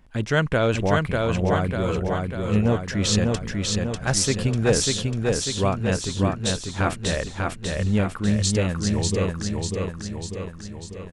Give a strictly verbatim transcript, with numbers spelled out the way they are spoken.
I dreamt I was I walking I was on a wide road, wide road, and an oak tree said to tree said to I seeking this, seeking this, rotten at the roots, half dead, half dead, and yet green stands the old oak.